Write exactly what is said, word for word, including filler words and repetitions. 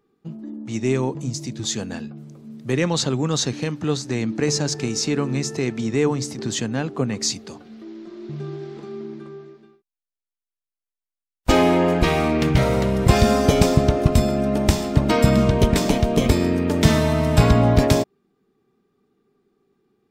Video institucional. Veremos algunos ejemplos de empresas que hicieron este video institucional con éxito.